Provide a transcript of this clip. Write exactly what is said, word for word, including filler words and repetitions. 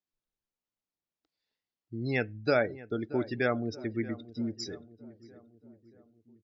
Нет, дай, только у тебя мысли выбить птицы.